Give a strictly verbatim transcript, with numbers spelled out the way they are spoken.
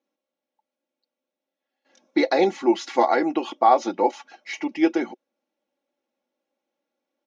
Beeinflusst vor allem durch Basedow studierte